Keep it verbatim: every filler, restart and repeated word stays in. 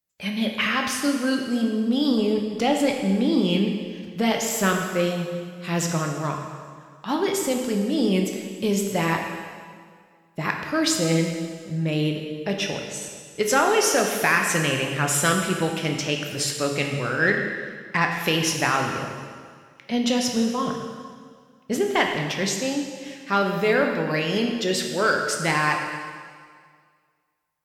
And it absolutely mean doesn't mean that something has gone wrong. All it simply means is that that person made a choice. It's always so fascinating how some people can take the spoken word at face value and just move on. Isn't that interesting? How their brain just works that